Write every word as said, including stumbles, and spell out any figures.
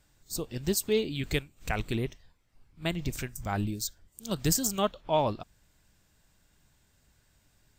So in this way you can calculate many different values. Now this is not all.